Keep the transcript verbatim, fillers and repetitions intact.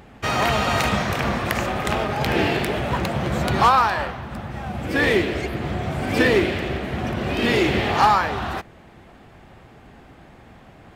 I T T P I